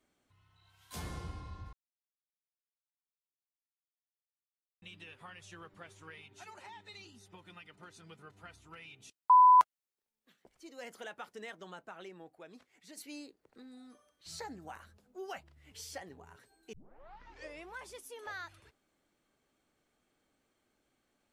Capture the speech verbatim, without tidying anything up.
Need to harness your repressed rage. I don't have any. Spoken like a person with repressed rage. Tu dois être la partenaire dont m'a parlé mon Kwami. Je suis... Hum, chat noir. Ouais, chat noir. Et... Et moi je suis ma...